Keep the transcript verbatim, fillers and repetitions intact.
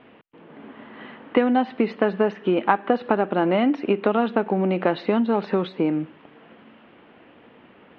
Té unes pistes d'esquí aptes per a aprenents i torres de comunicacions al seu cim.